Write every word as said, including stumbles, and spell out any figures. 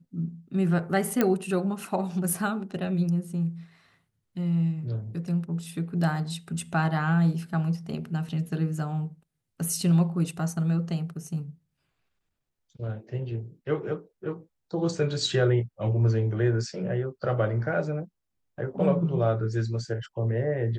me vai, vai ser útil de alguma forma, sabe? Pra mim, assim. É, Não. eu tenho um pouco de dificuldade, tipo, de parar e ficar muito tempo na frente da televisão assistindo uma coisa, passando meu tempo, assim. Ah, entendi. Eu, eu, eu tô gostando de assistir ela em, algumas em inglês, assim, aí eu trabalho em casa, né? Aí eu coloco do Uhum. lado, às vezes, uma série de comédia,